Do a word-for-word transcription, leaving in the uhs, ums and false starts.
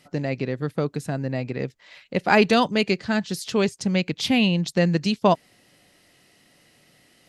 the negative or focus on the negative. If I don't make a conscious choice to make a change, then the default